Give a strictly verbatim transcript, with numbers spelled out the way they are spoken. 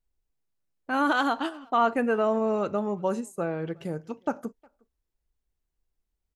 아, 아, 근데 너무, 너무 멋있어요. 이렇게 뚝딱뚝딱.